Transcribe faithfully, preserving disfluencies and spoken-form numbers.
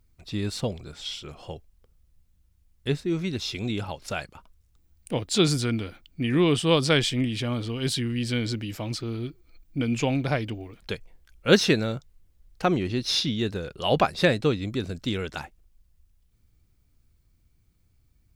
接送的时候 ，S U V 的行李好载吧？哦，这是真的。你如果说要载行李箱的时候 ，S U V 真的是比房车能装太多了。对，而且呢，他们有些企业的老板现在都已经变成第二代。